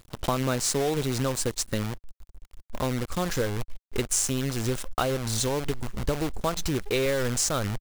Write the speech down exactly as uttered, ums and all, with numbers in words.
Upon my soul, it is no such thing. On the contrary, it seems as if I absorbed a double quantity of air and sun,